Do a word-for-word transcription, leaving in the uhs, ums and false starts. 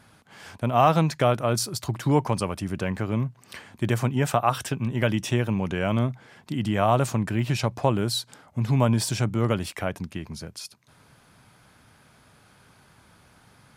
Denn Arendt galt als strukturkonservative Denkerin, die der von ihr verachteten egalitären Moderne die Ideale von griechischer Polis und humanistischer Bürgerlichkeit entgegensetzt.